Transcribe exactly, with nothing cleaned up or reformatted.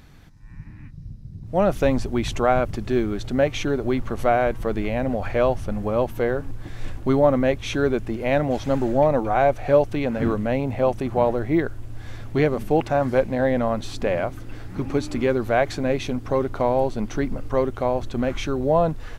One of the things that we strive to do is to make sure that we provide for the animal health and welfare. We want to make sure that the animals, number one, arrive healthy and they remain healthy while they're here. We have a full-time veterinarian on staff who puts together vaccination protocols and treatment protocols to make sure, one,